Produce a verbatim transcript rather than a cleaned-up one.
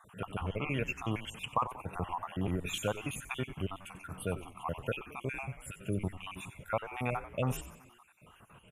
Dari yang sifat dari statistik yang considered sebagai and